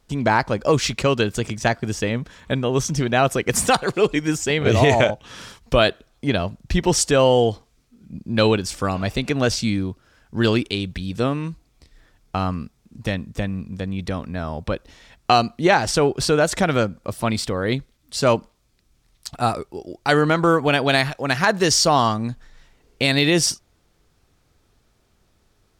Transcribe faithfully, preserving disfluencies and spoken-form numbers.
looking back, like, oh, she killed it. It's like exactly the same. And they'll listen to it now. It's like, it's not really the same at yeah. all. But, you know, people still know what it's from. I think unless you really A B them, um, then then then you don't know. But um, yeah, so so that's kind of a, a funny story. So uh, I remember when I when I when I had this song, and it is